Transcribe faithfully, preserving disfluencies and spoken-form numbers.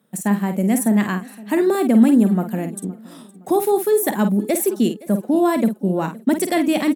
fasaha da na sana'a har ma da manyan makarantu. Kofofinsu a buɗe suke ga kowa da kowa, matuƙar dai an